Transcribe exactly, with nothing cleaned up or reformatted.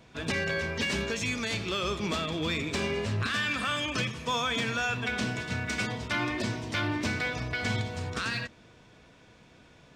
Cause you make love my way. I'm hungry for your loving.